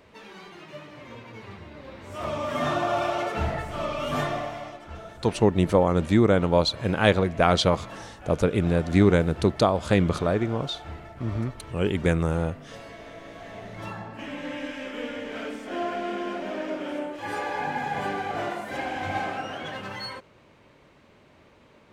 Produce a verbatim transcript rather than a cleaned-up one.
Topsportniveau aan het wielrennen was en eigenlijk daar zag dat er in het wielrennen totaal geen begeleiding was. Mm-hmm. Ik ben... Uh,